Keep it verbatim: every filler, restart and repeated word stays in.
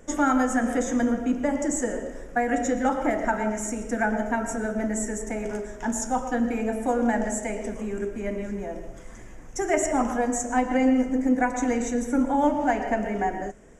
Farmers and fishermen would be better served by Richard Lockhead having a seat around the Council of Ministers table and Scotland being a full member state of the European Union. To this conference, I bring the congratulations from all Plaid Cymru members.